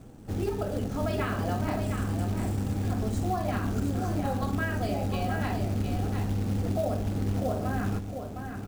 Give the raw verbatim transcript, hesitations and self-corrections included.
ที่คนอื่นเข้าไปด่าแล้วแบบไม่ด่าแล้วแบบหาตัวช่วยอ่ะช่วยมากๆเลยอ่ะแกแล้วแบบแกแล้วแบบโกรธโกรธมากโกรธมาก